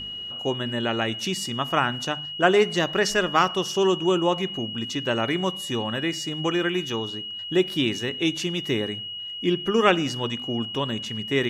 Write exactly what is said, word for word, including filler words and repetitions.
Come nella laicissima Francia, la legge ha preservato solo due luoghi pubblici dalla rimozione dei simboli religiosi, le chiese e i cimiteri. Il pluralismo di culto nei cimiteri